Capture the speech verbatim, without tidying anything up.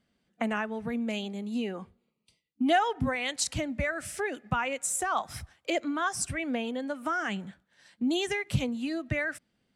and I will remain in you. No branch can bear fruit by itself. It must remain in the vine. Neither can you bear fruit